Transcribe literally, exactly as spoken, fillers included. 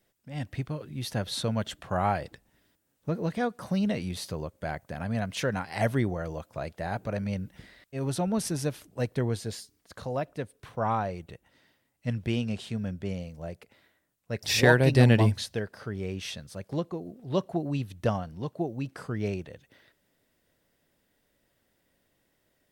Man, people used to have so much pride. Look, look how clean it used to look back then. I mean, I'm sure not everywhere looked like that, but I mean, it was almost as if like there was this collective pride in being a human being, like like shared identity amongst their creations. Like, look, look what we've done. Look what we created.